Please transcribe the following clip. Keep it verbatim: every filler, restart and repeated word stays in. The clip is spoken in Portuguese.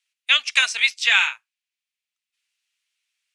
É um descanso, aviste já!